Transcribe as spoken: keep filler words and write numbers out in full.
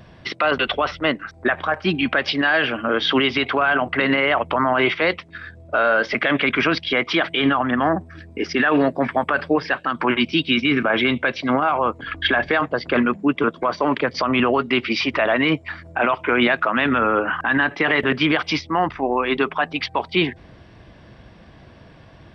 L'espace de trois semaines. La pratique du patinage euh, sous les étoiles, en plein air, pendant les fêtes, euh, c'est quand même quelque chose qui attire énormément. Et c'est là où on comprend pas trop certains politiques. Ils se disent, bah, j'ai une patinoire, euh, je la ferme parce qu'elle me coûte trois cents ou quatre cent mille euros de déficit à l'année, alors qu'il y a quand même euh, un intérêt de divertissement pour, et de pratique sportive.